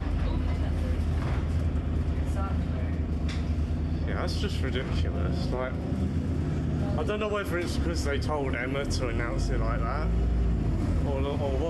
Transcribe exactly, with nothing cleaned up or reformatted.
Yeah, that's just ridiculous. Like, I don't know whether it's because they told Emma to announce it like that, or, or what.